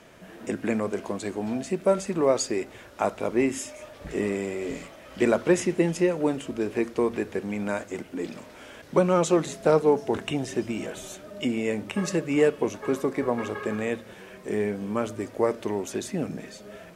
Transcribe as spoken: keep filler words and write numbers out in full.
El Pleno del Consejo Municipal si lo hace a través eh, de la Presidencia o en su defecto determina el Pleno. Bueno, ha solicitado por quince días y en quince días por supuesto que vamos a tener eh, más de cuatro sesiones.